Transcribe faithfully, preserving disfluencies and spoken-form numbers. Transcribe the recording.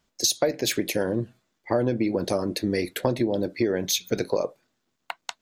Despite this return, Parnaby went on to make twenty-one appearance for the club.